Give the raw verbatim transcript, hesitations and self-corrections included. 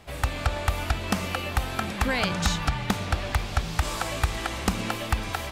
bridge,